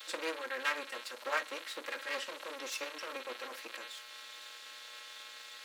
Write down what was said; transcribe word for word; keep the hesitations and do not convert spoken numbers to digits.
Viuen en hàbitats aquàtics i prefereixen condicions oligotròfiques.